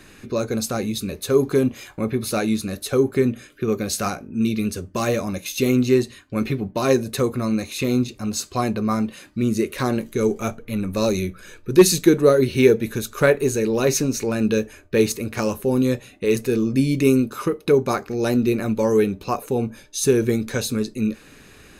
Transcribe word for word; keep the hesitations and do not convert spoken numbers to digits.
People are going to start using their token, and when people start using their token, people are going to start needing to buy it on exchanges. When people buy the token on the exchange, and the supply and demand means it can go up in value. But this is good right here because Cred is a licensed lender based in California. It is the leading crypto-backed lending and borrowing platform serving customers in